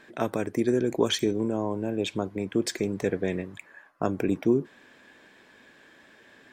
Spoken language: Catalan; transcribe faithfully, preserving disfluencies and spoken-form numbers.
A partir de l'equació d'una ona les magnituds que intervenen, amplitud